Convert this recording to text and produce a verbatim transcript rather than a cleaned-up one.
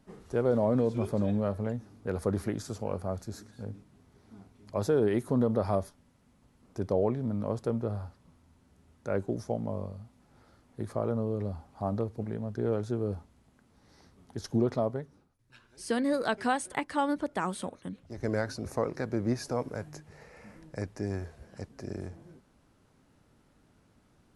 Det har været en øjenåbner for nogen i hvert fald, ikke? Eller for de fleste, tror jeg faktisk. Ikke? Også ikke kun dem, der har haft det dårligt, men også dem, der, der er i god form og ikke fejler noget eller har andre problemer. Det har jo altid været et skulderklap, ikke? Sundhed og kost er kommet på dagsordenen. Jeg kan mærke, at folk er bevidst om, at, at, at, at